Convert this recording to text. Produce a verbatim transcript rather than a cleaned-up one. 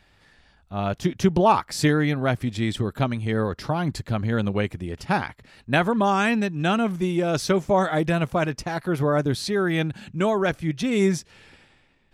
uh, to, to block Syrian refugees who are coming here or trying to come here in the wake of the attack. Never mind that none of the uh, so far identified attackers were either Syrian nor refugees.